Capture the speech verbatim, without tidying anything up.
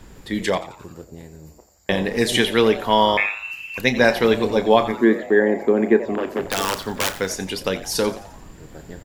to jog. And it's just really calm. I think that's really cool, like walking through the experience, going to get some like McDonald's for breakfast and just like soak